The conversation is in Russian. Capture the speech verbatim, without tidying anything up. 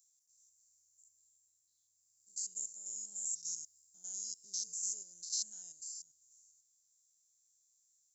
У тебя твои мозги, мои уже дело начинаются.